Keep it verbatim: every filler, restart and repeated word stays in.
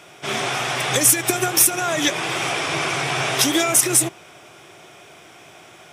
Et c'est Adam Salai qui vient inscrire son